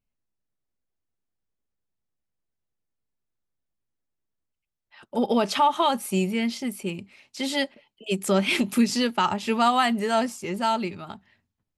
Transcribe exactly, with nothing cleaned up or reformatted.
我我超好奇一件事情，就是你昨天不是把书包忘记到学校里吗？